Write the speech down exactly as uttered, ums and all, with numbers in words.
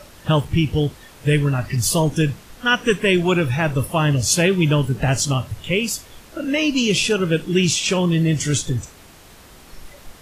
health people. They were not consulted. Not that they would have had the final say. We know that that's not the case. But maybe you should have at least shown an interest in